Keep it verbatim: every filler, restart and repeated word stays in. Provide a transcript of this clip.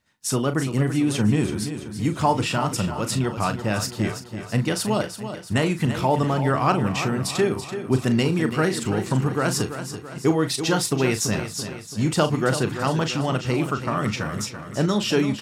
Celebrity, Celebrity interviews or news, news, you call the shots on what's in your podcast queue. And guess what? Now you can call them on your auto insurance too, with the Name Your Price tool from Progressive. It works just the way it sounds. You tell Progressive how much you want to pay for car insurance, and they'll show you